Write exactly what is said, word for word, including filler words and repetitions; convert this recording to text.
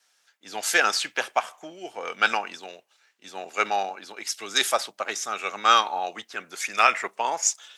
Ils ont fait un super parcours, heu, maintenant ils ont ils ont vraiment ils ont explosé face au Paris Saint-Germain en huitièmes de finale, je pense.